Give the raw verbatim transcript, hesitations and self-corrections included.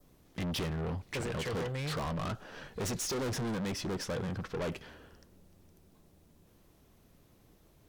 in general, does it trigger me? Trauma, is it still like something that makes you like slightly uncomfortable? Like,